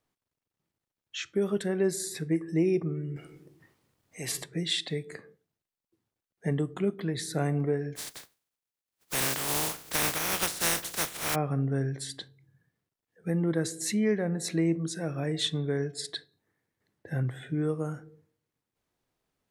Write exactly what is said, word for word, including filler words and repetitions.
Spirituelles Leben ist wichtig, wenn du glücklich sein willst, wenn du dein wahres Selbst erfahren willst, wenn du das Ziel deines Lebens erreichen willst, dann führe